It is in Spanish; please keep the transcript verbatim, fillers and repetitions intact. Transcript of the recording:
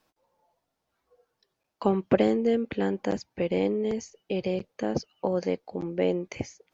Comprenden plantas perennes, erectas o decumbentes.